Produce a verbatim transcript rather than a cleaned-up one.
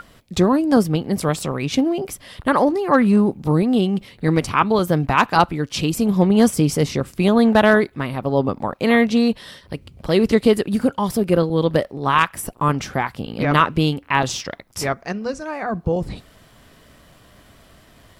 during those maintenance restoration weeks, not only are you bringing your metabolism back up, you're chasing homeostasis, you're feeling better, you might have a little bit more energy, like play with your kids. You can also get a little bit lax on tracking and yep. not being as strict. Yep. And Liz and I are both